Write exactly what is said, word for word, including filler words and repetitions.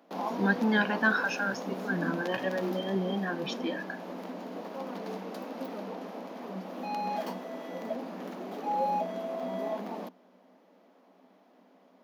Makina horretan jaso zituen Amade errebeldearen lehen abestiak.